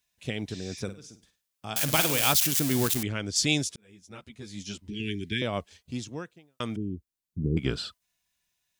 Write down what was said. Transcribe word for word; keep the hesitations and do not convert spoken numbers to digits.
came to me and said, listen, uh, and by the way, Oscar's going to be working behind the scenes today. It's not because he's just blowing the day off. He's working on the Vegas